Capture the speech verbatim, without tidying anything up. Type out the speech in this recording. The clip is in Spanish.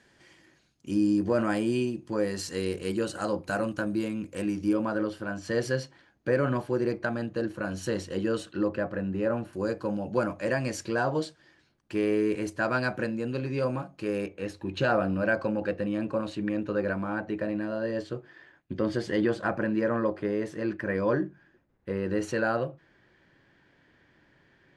Y bueno, ahí pues eh, ellos adoptaron también el idioma de los franceses, pero no fue directamente el francés. Ellos lo que aprendieron fue como, bueno, eran esclavos que estaban aprendiendo el idioma, que escuchaban, no era como que tenían conocimiento de gramática ni nada de eso. Entonces ellos aprendieron lo que es el creol eh, de ese lado.